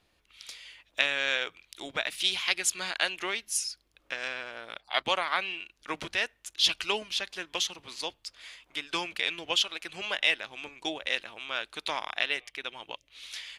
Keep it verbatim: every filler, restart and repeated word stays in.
آه وبقى في حاجة اسمها اندرويدز، آه عبارة عن روبوتات شكلهم شكل البشر بالظبط، جلدهم كأنه بشر، لكن هم آلة، هم من جوه آلة، هم قطع آلات كده مع بعض.